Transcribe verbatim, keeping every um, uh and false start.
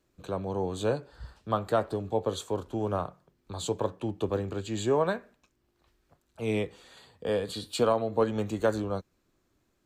clamorose, mancate un po' per sfortuna, ma soprattutto per imprecisione, e eh, ci, ci eravamo un po' dimenticati di una